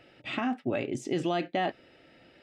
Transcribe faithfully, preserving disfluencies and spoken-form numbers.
pathways is like that